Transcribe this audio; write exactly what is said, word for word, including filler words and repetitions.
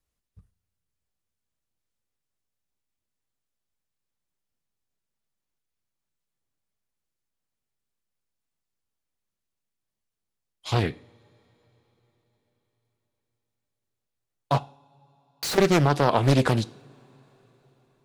はい。あ、それでまたアメリカに